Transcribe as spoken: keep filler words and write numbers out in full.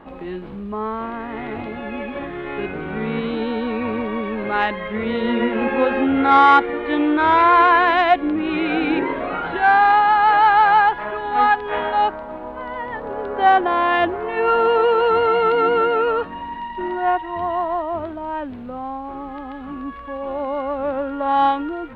is mine. The dream I dreamed was not denied me. Just one look and then I knew that all I longed for long ago